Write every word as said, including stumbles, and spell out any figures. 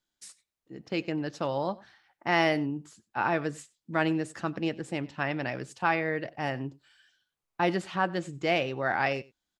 taken the toll. And I was running this company at the same time, and I was tired. And I just had this day where I